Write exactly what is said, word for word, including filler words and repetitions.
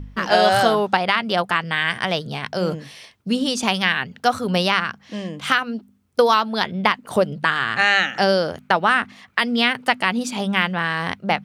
เออคือไปด้านเดียวกันนะอะไรเงี้ยเออวิธีใช้งานก็คือไม่ยากทำตัวเหมือนดัดขนตาเออแต่ว่าอันเนี้ยจากการที่ใช้งานมาแบบ